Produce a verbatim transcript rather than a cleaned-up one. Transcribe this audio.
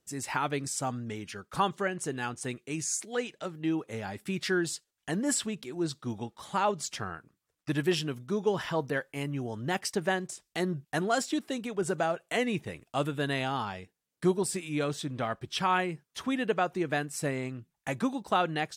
is having some major conference announcing a slate of new A I features, and this week it was Google Cloud's turn. The division of Google held their annual Next event, and unless you think it was about anything other than A I, Google C E O Sundar Pichai tweeted about the event saying, "At Google Cloud Next